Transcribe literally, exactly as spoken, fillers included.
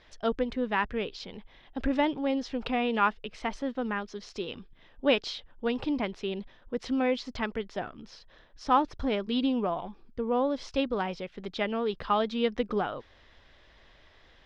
open to evaporation and prevent winds from carrying off excessive amounts of steam, which, when condensing, would submerge the temperate zones. Salts play a leading role, the role of stabilizer for the general ecology of the globe.